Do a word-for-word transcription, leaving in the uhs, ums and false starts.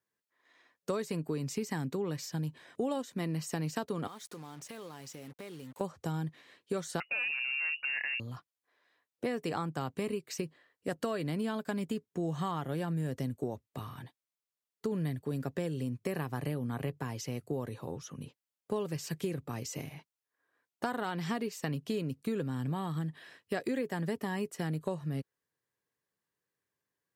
Toisin kuin sisään tullessani, ulos mennessäni satun astumaan sellaiseen pellin kohtaan, jossa pelti antaa periksi ja toinen jalkani tippuu haaroja myöten kuoppaan. Tunnen, kuinka pellin terävä reuna repäisee kuorihousuni. Polvessa kirpaisee. Tarraan hädissäni kiinni kylmään maahan ja yritän vetää itseäni kohmeen.